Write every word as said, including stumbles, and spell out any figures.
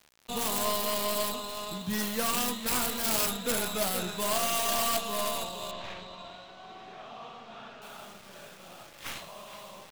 بیا منم ببر بابا.